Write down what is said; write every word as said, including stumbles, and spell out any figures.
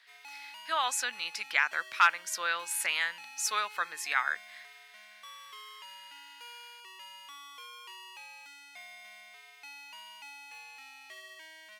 He'll also need to gather potting soil, sand, soil from his yard.